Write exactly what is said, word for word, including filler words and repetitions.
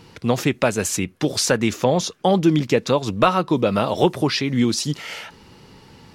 n'en fait pas assez pour sa défense. En deux mille quatorze, Barack Obama reprochait lui aussi